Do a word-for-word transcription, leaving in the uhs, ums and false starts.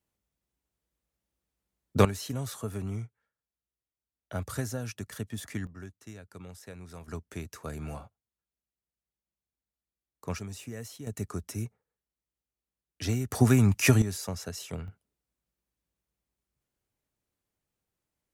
Dans le silence revenu, un présage de crépuscule bleuté a commencé à nous envelopper, toi et moi. Quand je me suis assis à tes côtés, j'ai éprouvé une curieuse sensation.